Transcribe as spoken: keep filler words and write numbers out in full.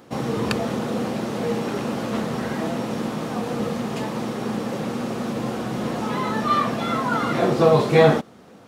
That was almost camp.